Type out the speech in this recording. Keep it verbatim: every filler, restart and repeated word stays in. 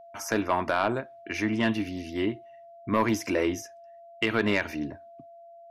Marcel Vandal, Julien Duvivier, Maurice Gleize et René Hervil.